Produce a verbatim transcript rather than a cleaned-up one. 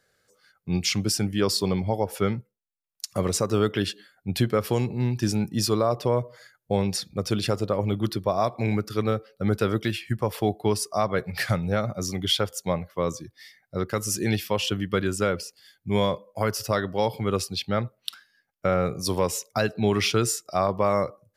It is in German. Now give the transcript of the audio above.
und schon ein bisschen wie aus so einem Horrorfilm. Aber das hatte wirklich ein Typ erfunden, diesen Isolator. Und natürlich hatte da auch eine gute Beatmung mit drin, damit er wirklich Hyperfokus arbeiten kann, ja, also ein Geschäftsmann quasi. Also du kannst es ähnlich vorstellen wie bei dir selbst. Nur heutzutage brauchen wir das nicht mehr, äh, sowas Altmodisches, aber